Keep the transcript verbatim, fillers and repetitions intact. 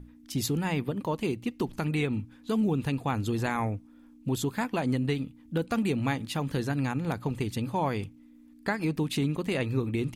Chỉ số này vẫn có thể tiếp tục tăng điểm do nguồn thanh khoản dồi dào. Một số khác lại nhận định đợt tăng điểm mạnh trong thời gian ngắn là không thể tránh khỏi. Các yếu tố chính có thể ảnh hưởng đến